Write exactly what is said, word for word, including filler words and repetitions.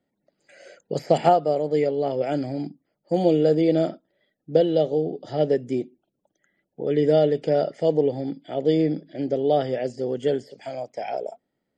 والصحابة رضي الله عنهم هم الذين بلغوا هذا الدين، ولذلك فضلهم عظيم عند الله عز وجل سبحانه وتعالى.